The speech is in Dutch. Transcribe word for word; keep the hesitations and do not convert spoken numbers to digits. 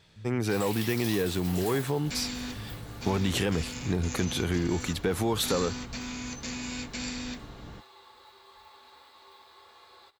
Zijn al die dingen die hij zo mooi vond, worden niet grimmig. Je kunt er u ook iets bij voorstellen.